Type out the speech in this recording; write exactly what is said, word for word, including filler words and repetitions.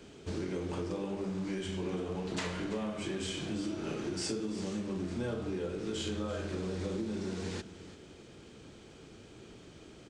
וגם חז"ל יש פה לא למרות המרחיבה, שיש סדר זמנים עוד לפני הבריאה, איזו שאלה הייתה להבין את זה.